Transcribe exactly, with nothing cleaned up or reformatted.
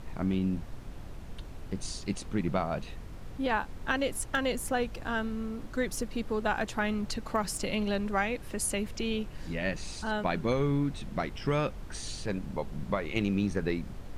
I mean, it's it's pretty bad. Yeah, and it's and it's like um, groups of people that are trying to cross to England, right, for safety. Yes, um, by boat, by trucks, and by any means that they